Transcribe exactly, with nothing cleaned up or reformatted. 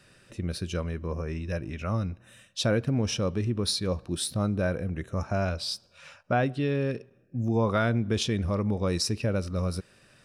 مثل جامعه بهایی در ایران، شرایط مشابهی با سیاه‌پوستان در امریکا هست و اگه واقعاً بشه اینها رو مقایسه کرد از لحاظ